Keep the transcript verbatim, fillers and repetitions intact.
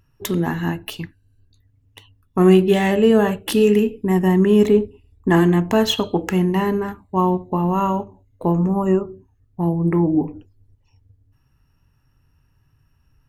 utu na haki. Wamejaliwa akili na dhamiri na wanapaswa kupendana wao kwa wao kwa moyo wa undugu.